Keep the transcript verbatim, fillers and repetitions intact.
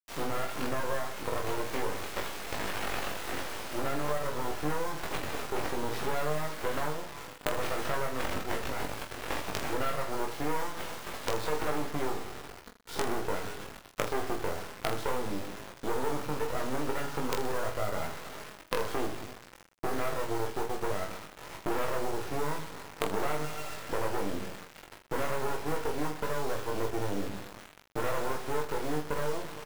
una nova revolució. Una nova revolució que s'iniciava de nou per repensar la nostra societat. Una revolució del segle vint-i-u, cívica, pacífica, amb somni i amb un gran somriure a la cara. Però sí, una revolució popular. Una revolució popular de la gent. Una revolució que diu prou al sotmetiment. Una revolució que diu prou